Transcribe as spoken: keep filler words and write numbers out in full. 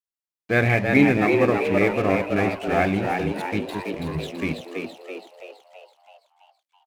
There had been a number of labor organized rallies and speeches in the streets.